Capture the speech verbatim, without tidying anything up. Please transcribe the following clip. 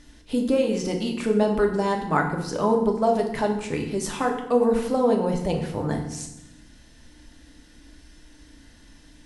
He gazed at each remembered landmark of his own beloved country, his heart overflowing with thankfulness.